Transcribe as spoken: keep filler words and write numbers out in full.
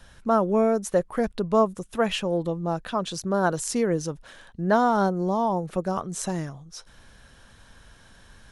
My words, there crept above the threshold of my conscious mind a series of nigh and long-forgotten sounds.